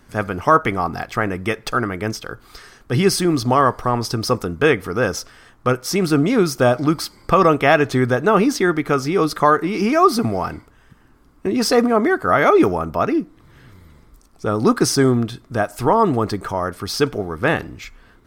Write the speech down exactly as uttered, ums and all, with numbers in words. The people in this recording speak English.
have been harping on that, trying to get turn him against her. But he assumes Mara promised him something big for this, but seems amused that Luke's podunk attitude that, no, he's here because he owes Car- he, he owes him one. You saved me on Mirkor. I owe you one, buddy. So Luke assumed that Thrawn wanted Karrde for simple revenge.